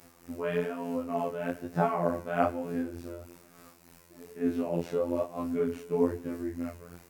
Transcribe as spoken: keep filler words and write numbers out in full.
whale and all that. The Tower of Babel is uh, is also a, a good story to remember.